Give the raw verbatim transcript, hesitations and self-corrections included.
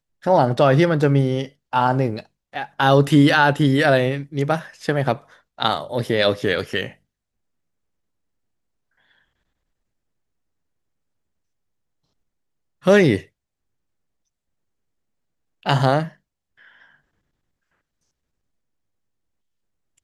ข้างหลังจอยที่มันจะมี อาร์ หนึ่ง แอล ที อาร์ ที อะไรนี้ปะใช่ไหมครับอ่าโอเคโอเคโอเคเฮ้ยอ่าฮะ